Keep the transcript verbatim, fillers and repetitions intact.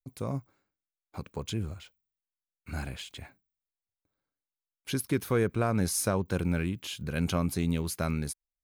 To odpoczywasz. Nareszcie. Wszystkie twoje plany z Southern Ridge, dręczący i nieustanny